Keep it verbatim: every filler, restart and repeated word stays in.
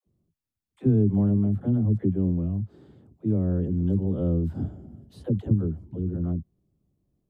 Good morning, my friend. I hope you're doing well. We are in the middle of September, believe it or not.